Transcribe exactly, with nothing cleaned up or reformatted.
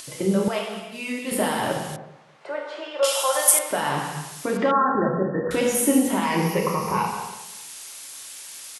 in the way you deserve to achieve a positive birth, regardless of the twists and turns that crop up.